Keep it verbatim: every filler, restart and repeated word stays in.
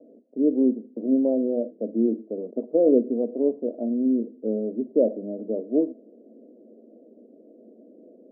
требуют внимания с обеих сторон. Как правило, эти вопросы, они э, висят иногда в воздухе.